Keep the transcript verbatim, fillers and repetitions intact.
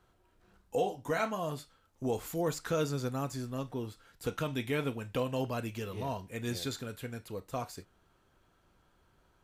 Old grandmas will force cousins and aunties and uncles to come together when don't nobody get along, yeah. and it's yeah. just going to turn into a toxic.